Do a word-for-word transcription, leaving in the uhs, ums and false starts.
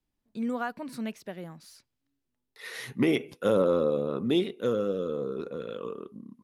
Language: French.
Il nous raconte son expérience. Mais, euh, mais euh, euh,